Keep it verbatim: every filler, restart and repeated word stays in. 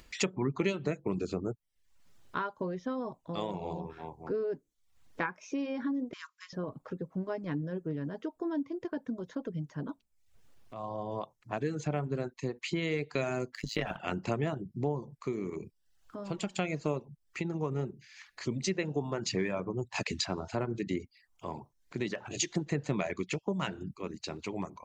직접 물 끓여도 돼? 그런 데서는? 아, 거기서 어, 어, 어, 어. 그 낚시하는데 옆에서 그렇게 공간이 안 넓으려나? 조그만 텐트 같은 거 쳐도 괜찮아? 어, 다른 사람들한테 피해가 크지 아- 않다면, 뭐, 그, 어, 선착장에서 피는 거는 금지된 곳만 제외하고는 다 괜찮아. 사람들이, 어. 근데 이제 아주 큰 텐트 말고 조그만 거 있잖아. 조그만 거.